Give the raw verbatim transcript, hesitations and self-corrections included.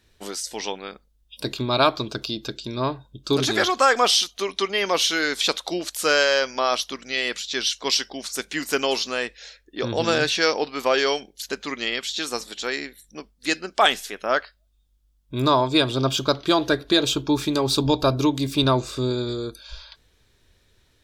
stworzony. Taki maraton, taki, taki no, turniej. Znaczy wiesz, no tak jak masz tur- turnieje masz w siatkówce, masz turnieje przecież w koszykówce, w piłce nożnej i mhm. one się odbywają, te turnieje przecież zazwyczaj no, w jednym państwie, tak? No, wiem, że na przykład piątek pierwszy półfinał, sobota drugi finał w